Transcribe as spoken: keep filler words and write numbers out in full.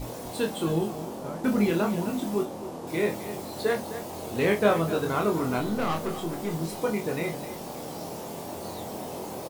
சச்சோ கண்டுபிடி எல்லாம் முடிஞ்சு போச்சு. லேட்டா வந்ததுனால ஒரு நல்ல ஆப்பர்ச்சுனிட்டி மிஸ் பண்ணிட்டனே.